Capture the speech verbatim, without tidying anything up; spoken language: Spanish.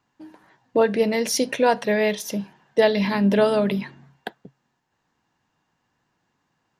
Volvió en el ciclo Atreverse, de Alejandro Doria.